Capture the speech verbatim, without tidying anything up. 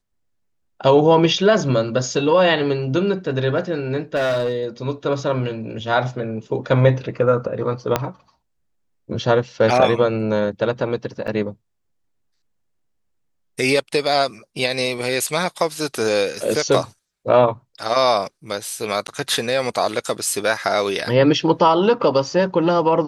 او هو مش لازما، بس اللي هو يعني من ضمن التدريبات ان انت تنط مثلا من مش عارف من فوق كام متر كده تقريبا سباحة. مش عارف اه، تقريبا ثلاثة متر تقريبا. هي بتبقى يعني هي اسمها قفزة آه، الثقة. الثقة. اه. اه، بس ما اعتقدش ان هي متعلقة بالسباحة اوي يعني. هي مش متعلقة، بس هي كلها